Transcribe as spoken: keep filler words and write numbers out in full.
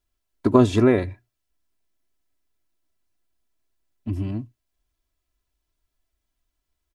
Tu gosta de ler? Uhum.